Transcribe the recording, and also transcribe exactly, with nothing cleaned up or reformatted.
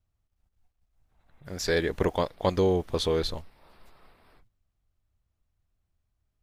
En serio, pero cu- ¿cuándo pasó eso?